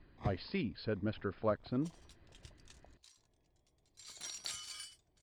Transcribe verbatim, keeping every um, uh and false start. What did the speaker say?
"I see," said Mister Flexen.